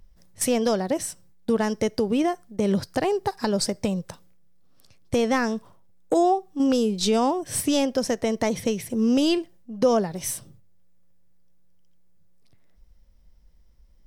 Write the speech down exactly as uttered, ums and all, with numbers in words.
cien dólares durante tu vida de los treinta a los setenta. Te dan un millón ciento setenta y seis mil dólares.